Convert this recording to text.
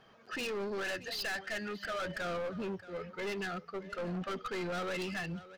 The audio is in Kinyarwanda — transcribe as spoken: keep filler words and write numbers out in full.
kwibohora dushaka nuko abagabo bahinga abagore n'abakobwa bumva ko iwabo ari hano.